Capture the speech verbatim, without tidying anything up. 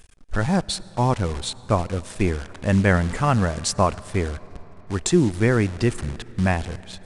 Perhaps Otto's thought of fear and Baron Conrad's thought of fear were two very different matters.